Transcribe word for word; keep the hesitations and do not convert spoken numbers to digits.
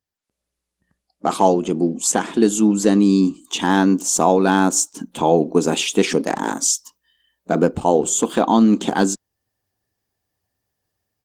و خواجه بوسهل زوزنی چند سال است تا گذشته شده است و به پاسخ آن که از